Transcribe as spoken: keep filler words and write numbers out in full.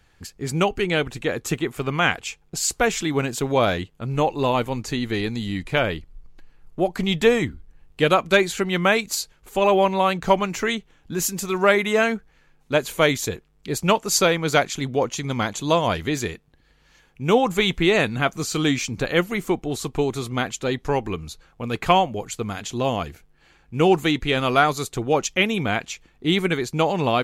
is not being able to get a ticket for the match, especially when it's away and not live on T V in the U K. What can you do? Get updates from your mates? Follow online commentary? Listen to the radio? Let's face it, it's not the same as actually watching the match live, is it? NordVPN have the solution to every football supporter's matchday problems when they can't watch the match live. NordVPN allows us to watch any match, even if it's not on live